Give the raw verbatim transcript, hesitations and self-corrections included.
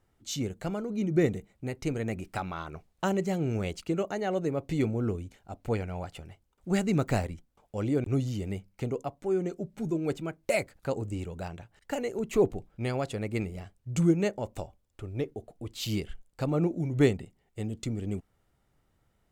chier. Kamano gin bende ne timrenegi kamano. An jang'wech kendo anyalo dhi mapiyo moloyi, Apuoyo ne owachone. We adhi makari. Olio noyiene kendo Apuoyo ne opudho ng'wech matek ka odhi ir oganda. Kane ochopo, ne owachonegi niya, dwe ne otho to ne ok ochier. Kamano un bende en timreni.